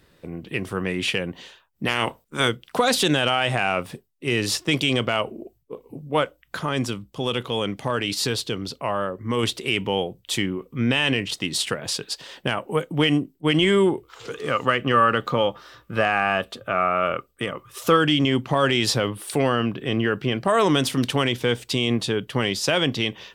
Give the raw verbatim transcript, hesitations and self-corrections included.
and information. Now, the question that I have is thinking about what kinds of political and party systems are most able to manage these stresses. Now, when when you, you know, write in your article that uh, you know thirty new parties have formed in European parliaments from twenty fifteen to twenty seventeen,